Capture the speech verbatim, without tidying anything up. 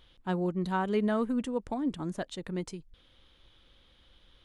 I wouldn't hardly know who to appoint on such a committee.